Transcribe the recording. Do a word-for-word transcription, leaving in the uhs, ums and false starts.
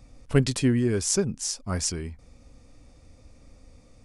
Twenty-two years since, I see.